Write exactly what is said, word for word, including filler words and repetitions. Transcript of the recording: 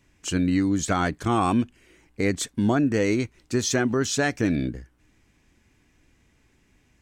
news dot com. It's Monday, December second.